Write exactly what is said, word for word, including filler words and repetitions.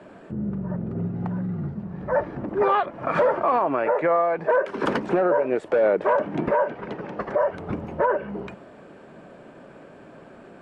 What? Oh my God. It's never been this bad.